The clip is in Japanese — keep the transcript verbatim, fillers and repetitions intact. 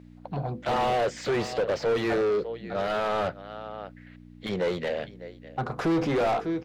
ああ、スイスとかそういう、ああ、いいねいいね。なんか空気が